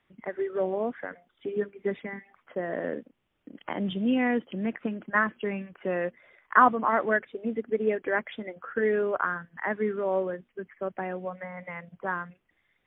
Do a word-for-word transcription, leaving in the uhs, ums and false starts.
every role, from studio musicians to engineers to mixing to mastering to album artwork to music video direction and crew. Um, every role was, was filled by a woman, and um,